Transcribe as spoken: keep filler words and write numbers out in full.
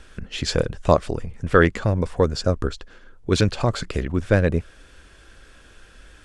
she said, thoughtfully, and very calm before this outburst, was intoxicated with vanity.